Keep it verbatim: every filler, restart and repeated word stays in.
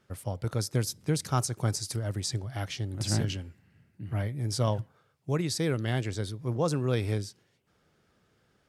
their fault, because there's there's consequences to every single action and That's decision, right? Mm-hmm. right? And so, yeah. what do you say to a manager who says it wasn't really his?